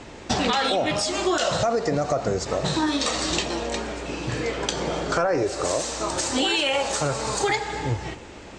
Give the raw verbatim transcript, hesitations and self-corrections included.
食べてなかったですか？はい。辛いですか？いいえ。これ。